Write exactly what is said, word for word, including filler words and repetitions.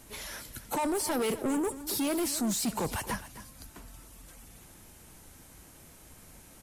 ¿Cómo saber uno quién es un psicópata?